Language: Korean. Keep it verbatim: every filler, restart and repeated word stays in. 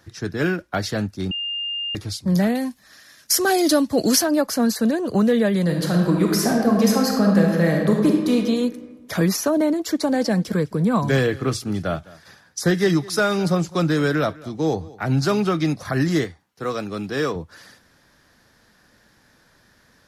개최될 아시안게임 밝혔습니다. 네. 스마일 점프 우상혁 선수는 오늘 열리는 전국 육상 경기 선수권 대회 높이뛰기 결선에는 출전하지 않기로 했군요. 네, 그렇습니다. 세계 육상 선수권 대회를 앞두고 안정적인 관리에 들어간 건데요.